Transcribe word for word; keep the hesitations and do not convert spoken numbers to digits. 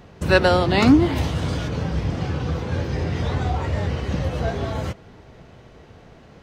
The building.